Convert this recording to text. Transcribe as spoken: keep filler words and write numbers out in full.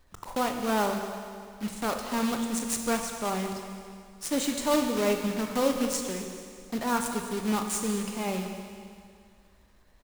quite well, and felt how much was expressed by it. So she told the raven her whole history, and asked if he had not seen Kay.